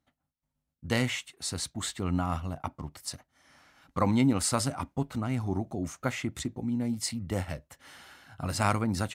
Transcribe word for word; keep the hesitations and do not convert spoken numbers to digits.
Déšť se spustil náhle a prudce. Proměnil saze a pot na jeho rukou v kaši připomínající dehet, ale zároveň začal